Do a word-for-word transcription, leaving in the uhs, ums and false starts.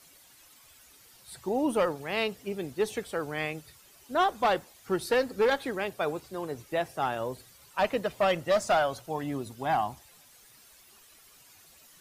Schools are ranked, even districts are ranked, not by percent, they're actually ranked by what's known as deciles. I could define deciles for you as well.